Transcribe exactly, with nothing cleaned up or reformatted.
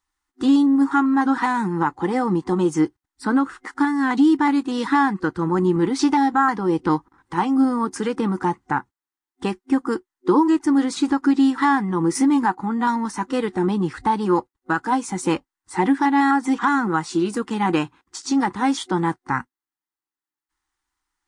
ディーン・ムハンマド・ハーンはこれを認めず、その副官アリー・バルディ・ハーンと共にムルシダーバードへと大軍を連れて向かった。結局、同月ムルシド・クリー・ハーンの娘が混乱を避けるために二人を和解させ、サルファラーズ・ハーンは退けられ、父が大主となった。